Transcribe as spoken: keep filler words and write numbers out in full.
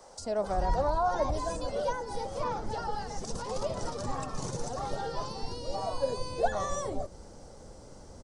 rowerem.